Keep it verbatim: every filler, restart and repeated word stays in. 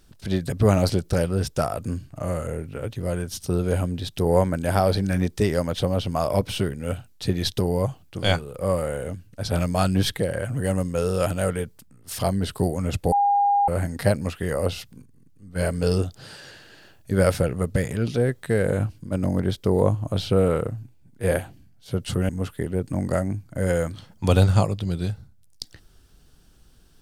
fordi der blev han også lidt drillet i starten, og, og de var lidt stride ved ham, de store, men jeg har også en eller anden idé om, at Thomas er så meget opsøgende til de store, du ja. ved, og øh, altså han er meget nysgerrig, han vil gerne være med, og han er jo lidt fremme i skoene, sport, og han kan måske også være med, i hvert fald verbalt, ikke, med nogle af de store, og så, ja, så tog jeg måske lidt nogle gange. Øh. Hvordan har du det med det?